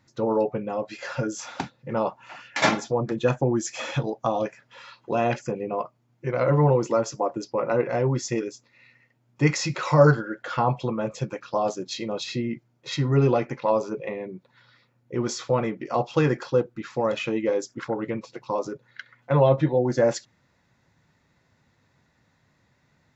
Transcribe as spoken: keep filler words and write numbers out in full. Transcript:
door open now because, you know, and it's one thing Jeff always uh, like laughs, and you know, you know, everyone always laughs about this, but I, I always say this: Dixie Carter complimented the closet. You know, she she really liked the closet, and it was funny. I'll play the clip before I show you guys before we get into the closet. And a lot of people always ask,